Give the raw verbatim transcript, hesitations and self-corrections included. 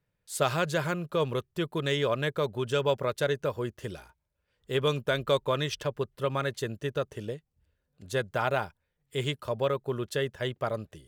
ଶାହାଜାହାନ୍‌ଙ୍କ ମୃତ୍ୟୁକୁ ନେଇ ଅନେକ ଗୁଜବ ପ୍ରଚାରିତ ହୋଇଥିଲା ଏବଂ ତାଙ୍କ କନିଷ୍ଠ ପୁତ୍ରମାନେ ଚିନ୍ତିତ ଥିଲେ ଯେ ଦାରା ଏହି ଖବରକୁ ଲୁଚାଇ ଥାଇପାରନ୍ତି ।